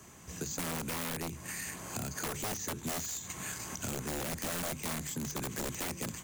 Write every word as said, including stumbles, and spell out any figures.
the solidarity, uh, cohesiveness of the economic actions that have been taken.